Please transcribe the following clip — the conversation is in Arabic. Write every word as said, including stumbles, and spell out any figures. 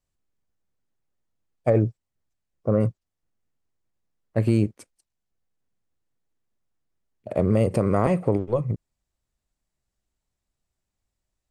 حلو. تمام. اكيد. ما طب معاك والله.